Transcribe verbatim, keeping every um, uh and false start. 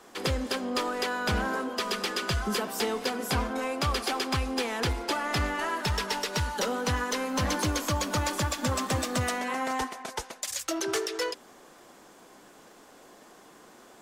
Đêm thăng ngồi ấm dập dìu cơn sóng ngây ngô trong anh nhẹ lúc qua tựa gà để ngắm chiều xuống qua sắc hương thanh nghe.